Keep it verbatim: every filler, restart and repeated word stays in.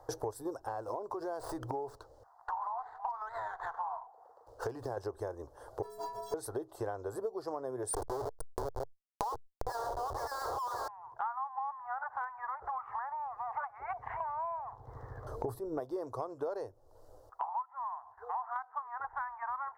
پرسیدیم الان کجا هستید؟ گفت درست بالای ارتفاع. خیلی تعجب کردیم. چرا صدای تیراندازی به گوش ما نمیرسه؟ الان ما میان سنگرهای دشمنیم، اینجا هیچی. گفتیم مگه امکان داره؟ آقا جان ما حتی میان سنگرها هم